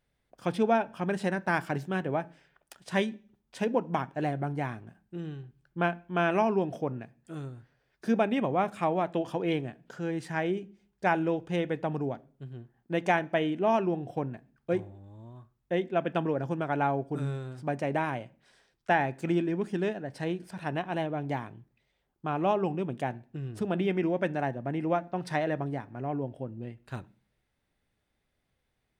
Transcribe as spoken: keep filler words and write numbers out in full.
เขาเชื่อว่าเขาไม่ได้ใช้หน้าตาคาริสมาแต่ว่าใช้ใช้บทบาทอะไรบางอย่างอ่ะมามาล่อลวงคนอ่ะคือบันนี่บอกว่าเขาอ่ะตัวเขาเองอ่ะเคยใช้การโรลเพลย์เป็นตำรวจในการไปล่อลวงคนอ่ะเอ้ยเอ้ยเราเป็นตำรวจนะคุณมากับเราคุณสบายใจได้แต่กรีนริเวอร์คิลเลอร์ใช้สถานะอะไรบางอย่างมาล่อลวงด้วยเหมือนกันซึ่งบันนี่ยังไม่รู้ว่าเป็นอะไรแต่บันนี่รู้ว่าต้องใช้อะไรบางอย่างมาล่อลวงคนเว้ยครับ